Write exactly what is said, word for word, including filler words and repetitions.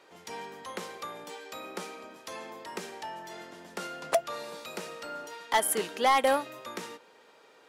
azul claro,